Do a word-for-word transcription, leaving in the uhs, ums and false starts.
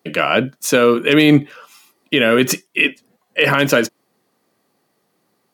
God. So, I mean, you know, it's, it, hindsight's